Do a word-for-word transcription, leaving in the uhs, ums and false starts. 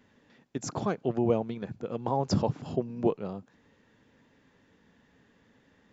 it's quite overwhelming leh the amount of homework ah